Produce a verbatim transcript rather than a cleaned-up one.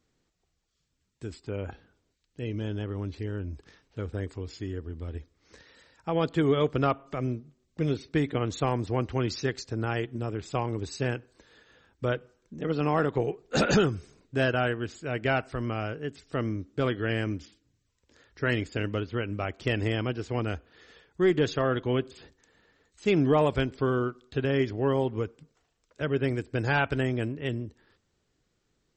Just uh, amen. Everyone's here, and so thankful to see everybody. I want to open up. I'm going to speak on Psalms one twenty-six tonight, another song of ascent. But there was an article that I, res- I got from, uh, it's from Billy Graham's Training Center, but it's written by Ken Ham. I just want to read this article. It seemed relevant for today's world with everything that's been happening, and, and